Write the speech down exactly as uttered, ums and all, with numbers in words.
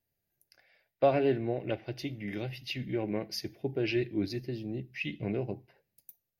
Parallèlement, la pratique du graffiti urbain s'est propagée aux États-Unis puis en Europe.